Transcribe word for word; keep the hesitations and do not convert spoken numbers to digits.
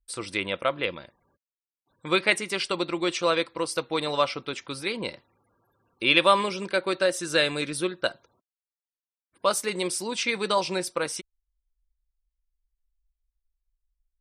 обсуждения проблемы. Вы хотите, чтобы другой человек просто понял вашу точку зрения? Или вам нужен какой-то осязаемый результат? В последнем случае вы должны спросить,